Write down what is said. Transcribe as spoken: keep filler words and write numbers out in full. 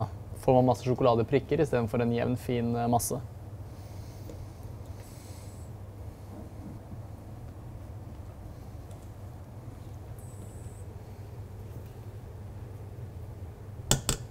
får man masse sjokoladeprikker I stedet for en jevn, fin masse.